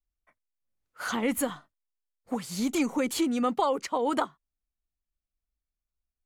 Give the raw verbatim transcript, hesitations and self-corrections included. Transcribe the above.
孩子，我一定会替你们报仇的。